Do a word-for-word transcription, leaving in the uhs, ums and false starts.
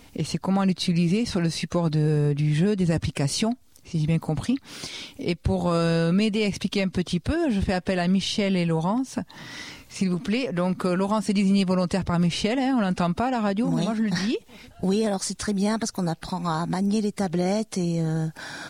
et c'est comment l'utiliser sur le support de, du jeu, des applications, si j'ai bien compris. Et pour euh, m'aider à expliquer un petit peu, je fais appel à Michel et Laurence, s'il vous plaît. Donc euh, Laurence est désignée volontaire par Michel, hein, on l'entend pas à la radio, oui. Moi je le dis. Oui, alors c'est très bien parce qu'on apprend à manier les tablettes et euh,